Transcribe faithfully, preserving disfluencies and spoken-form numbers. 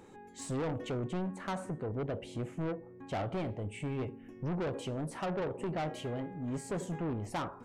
使用酒精擦拭狗狗的皮肤、脚垫等区域，如果体温超过最高体温一摄氏度以上，